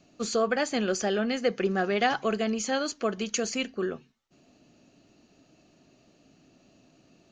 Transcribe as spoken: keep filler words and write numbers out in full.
sus obras en los salones de primavera organizados por dicho círculo.